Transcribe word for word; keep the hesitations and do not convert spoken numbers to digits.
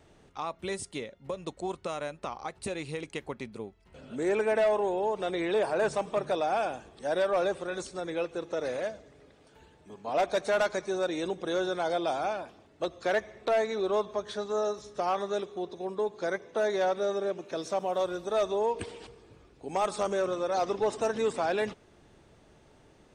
ಆ ಪ್ಲೇಸ್ಗೆ ಬಂದು ಕೂರ್ತಾರೆ ಅಂತ ಅಚ್ಚರಿ ಹೇಳಿಕೆ ಕೊಟ್ಟಿದ್ರು. ಮೇಲ್ಗಡೆ ಅವರು ನನಗೆ ಹೇಳಿ ಹಳೆ ಸಂಪರ್ಕ ಅಲ್ಲ, ಯಾರ್ಯಾರು ಹಳೆ ಫ್ರೆಂಡ್ಸ್ ನನಗೆ ಹೇಳ್ತಿರ್ತಾರೆ, ಬಹಳ ಕಚ್ಚಾಡ ಕಚ್ಚಿದಾರೆ, ಏನು ಪ್ರಯೋಜನ ಆಗಲ್ಲ. ಕರೆಕ್ಟ್ ಆಗಿ ವಿರೋಧ ಪಕ್ಷದ ಸ್ಥಾನದಲ್ಲಿ ಕೂತ್ಕೊಂಡು ಕರೆಕ್ಟ್ ಆಗಿ ಯಾವ್ದಾದ್ರೆ ಕೆಲಸ ಮಾಡೋರಿದ್ರೆ ಅದು ಕುಮಾರಸ್ವಾಮಿ ಅವರಿದ್ದಾರೆ. ಅದ್ರಗೋಸ್ಕರ ನೀವು ಸೈಲೆಂಟ್